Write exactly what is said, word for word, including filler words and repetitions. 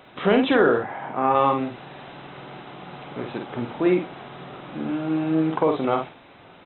Printer, um, is it complete? Mm, close enough.